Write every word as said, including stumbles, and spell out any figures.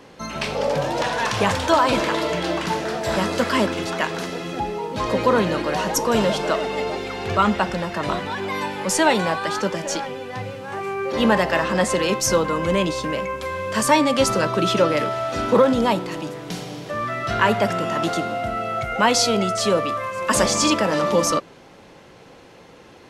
やっと会えた。やっと帰ってきた。心に残る初恋の人、わんぱく仲間、お世話になった人たち。今だから話せるエピソードを胸に秘め、多彩なゲストが繰り広げるほろ苦い旅。会いたくて旅気分。毎週日曜日朝しちじからの放送。